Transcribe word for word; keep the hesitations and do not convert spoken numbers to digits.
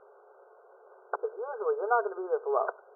Because usually you're not going to be this low.